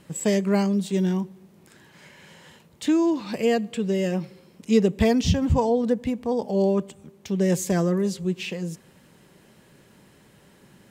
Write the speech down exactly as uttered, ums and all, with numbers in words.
the fairgrounds, you know, to add to their either pension for older people or to their salaries, which is